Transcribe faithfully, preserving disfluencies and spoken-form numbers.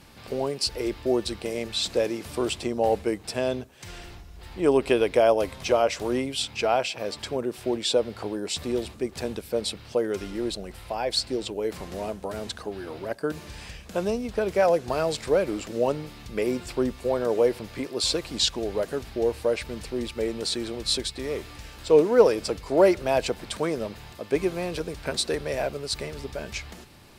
points, eight boards a game, steady, first team all Big Ten. You look at a guy like Josh Reeves. Josh has two hundred forty-seven career steals, Big Ten Defensive Player of the Year. He's only five steals away from Ron Brown's career record. And then you've got a guy like Miles Dredd, who's one made three-pointer away from Pete Lasicki's school record for freshman threes made in the season with sixty-eight. So really, it's a great matchup between them. A big advantage I think Penn State may have in this game is the bench.